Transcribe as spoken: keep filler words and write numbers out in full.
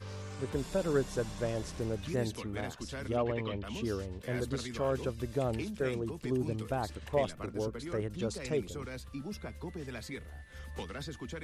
The Confederates advanced in a dense mass, yelling and cheering, and the discharge of the guns fairly blew them back across the works they had just taken.